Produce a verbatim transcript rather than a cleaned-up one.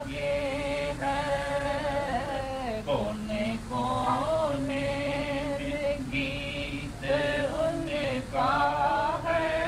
कोने कोने गीत उनका है।